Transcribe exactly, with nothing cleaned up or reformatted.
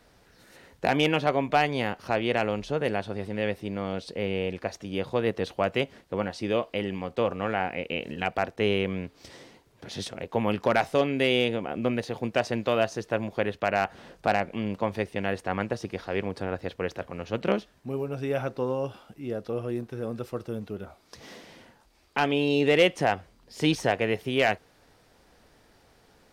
También nos acompaña Javier Alonso de la Asociación de Vecinos eh, El Castillejo de Tesjuate, que bueno, ha sido el motor, ¿no? La, eh, la parte, pues eso, eh, como el corazón de donde se juntasen todas estas mujeres para, para mm, confeccionar esta manta. Así que Javier, muchas gracias por estar con nosotros. Muy buenos días a todos y a todos los oyentes de Onda Fuerteventura. A mi derecha, Sisa, que decía